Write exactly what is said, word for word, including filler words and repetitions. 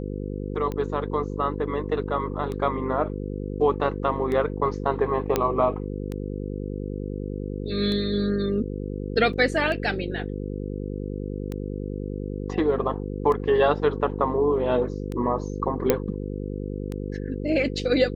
tropezar constantemente al, cam- al caminar o tartamudear constantemente al hablar. Mm, tropezar al caminar. Sí, ¿verdad? Porque ya ser tartamudo ya es más complejo. De hecho, ya